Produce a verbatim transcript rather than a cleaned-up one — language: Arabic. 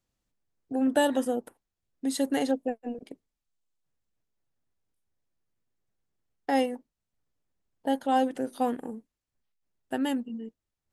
بمنتهى البساطة. مش هتناقش اكتر من كده. ايوه. تقرأ عربي بإتقان، اه. تمام تمام.